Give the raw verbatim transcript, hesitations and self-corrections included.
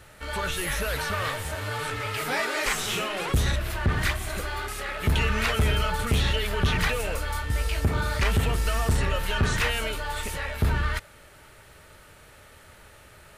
Fresh execs, huh? Jones. You getting money and I appreciate what you're doing. Don't fuck the hustle up, you understand me?